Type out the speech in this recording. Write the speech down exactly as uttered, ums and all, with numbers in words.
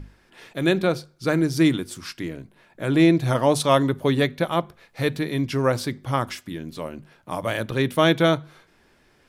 Er nennt das, seine Seele zu stehlen. Er lehnt herausragende Projekte ab, hätte in Jurassic Park spielen sollen. Aber er dreht weiter.